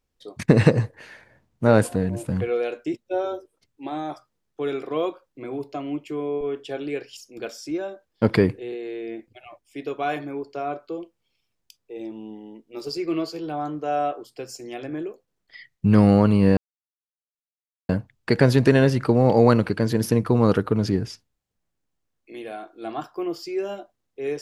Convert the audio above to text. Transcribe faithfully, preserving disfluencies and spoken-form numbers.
Eso. No, está bien, está Pero, bien. pero de artistas, más por el rock, me gusta mucho Charly Gar- García. Ok. Eh, bueno, Fito Páez me gusta harto. Em, no sé si conoces la banda Usted Señálemelo. No, ni idea. ¿Qué canción tienen así como, o bueno, qué canciones tienen como más reconocidas? Mira, la más conocida